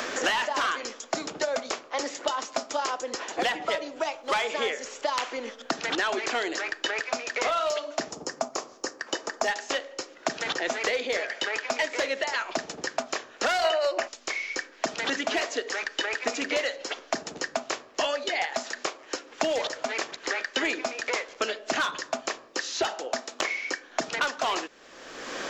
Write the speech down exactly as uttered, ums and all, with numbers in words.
Last time. Too dirty and the spots too popping. Everybody wrecked, no right signs here. Of stopping. Now we turn it. Oh, that's it. And stay here and take it down. Oh, did you catch it? Did you get it? Oh yes. Four, three, from the top. Shuffle. I'm calling it.